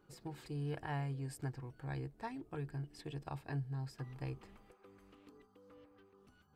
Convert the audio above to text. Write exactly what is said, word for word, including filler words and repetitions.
smoothly uh, use network provided time, or you can switch it off and now set date.